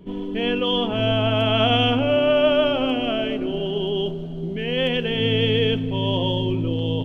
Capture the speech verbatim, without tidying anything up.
Eloheinu melech olam.